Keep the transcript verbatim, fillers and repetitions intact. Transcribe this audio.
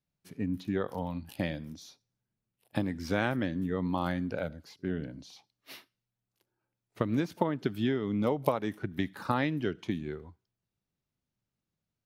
into your own hands and examine your mind and experience. From this point of view, nobody could be kinder to you